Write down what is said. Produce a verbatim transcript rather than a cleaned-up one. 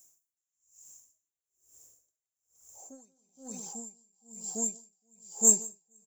Хуй, хуй, хуй, хуй, хуй, хуй.